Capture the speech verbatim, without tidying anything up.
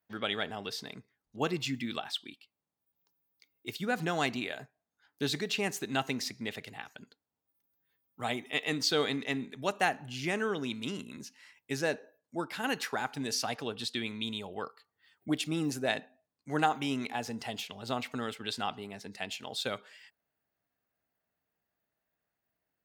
everybody right now listening, what did you do last week? If you have no idea, there's a good chance that nothing significant happened, right? And, and so, and, and what that generally means is that we're kind of trapped in this cycle of just doing menial work, which means that we're not being as intentional. As entrepreneurs, we're just not being as intentional. So